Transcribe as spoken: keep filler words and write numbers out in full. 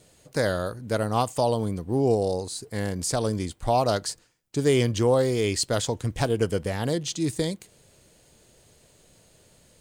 there that are not following the rules and selling these products, do they enjoy a special competitive advantage, do you think?